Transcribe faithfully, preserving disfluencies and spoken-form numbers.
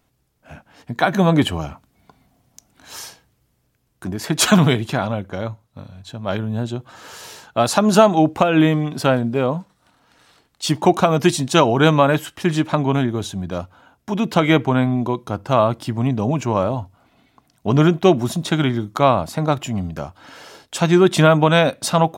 깔끔한 게 좋아요. 근데 세차는 왜 이렇게 안 할까요? 참 아이러니하죠. 아, 삼삼오팔 님 사연인데요. 집콕하면서 진짜 오랜만에 수필집 한 권을 읽었습니다. 뿌듯하게 보낸 것 같아 기분이 너무 좋아요. 오늘은 또 무슨 책을 읽을까 생각 중입니다. 차디도 지난번에 사놓고